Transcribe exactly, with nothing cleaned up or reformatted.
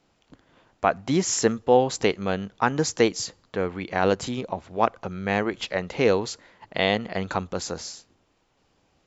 but this simple statement understates the reality of what A marriage entails and encompasses